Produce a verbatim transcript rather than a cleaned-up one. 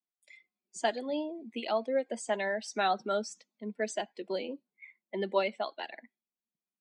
Suddenly, the elder at the center smiled most imperceptibly, and the boy felt better.